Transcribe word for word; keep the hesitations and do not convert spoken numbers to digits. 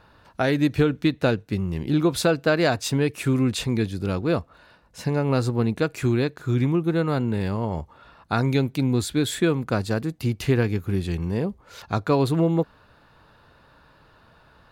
아이디 별빛 달빛님, 일곱 살 딸이 아침에 귤을 챙겨주더라고요. 생각나서 보니까 귤에 그림을 그려놨네요. 안경 낀 모습에 수염까지 아주 디테일하게 그려져 있네요. 아까워서 못 먹...